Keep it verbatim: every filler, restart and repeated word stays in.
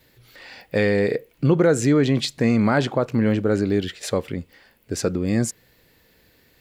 É, no Brasil, a gente tem mais de quatro milhões de brasileiros que sofrem dessa doença.